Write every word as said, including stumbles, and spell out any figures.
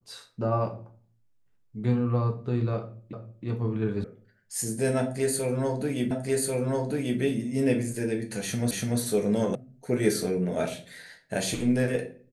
daha gönül rahatlığıyla yapabiliriz. Sizde nakliye sorunu olduğu gibi, nakliye sorunu olduğu gibi yine bizde de bir taşıma, taşıma sorunu olan kurye sorunu var. Ya şimdi